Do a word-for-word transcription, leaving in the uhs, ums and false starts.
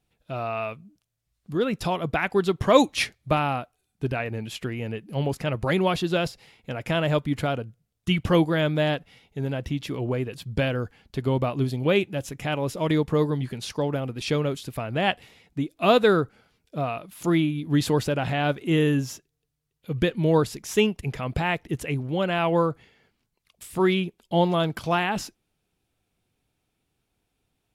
uh, really taught a backwards approach by the diet industry, and it almost kind of brainwashes us, and I kind of help you try to deprogram that, and then I teach you a way that's better to go about losing weight. That's the Catalyst audio program. You can scroll down to the show notes to find that. The other uh, free resource that I have is a bit more succinct and compact. It's a one-hour free online class.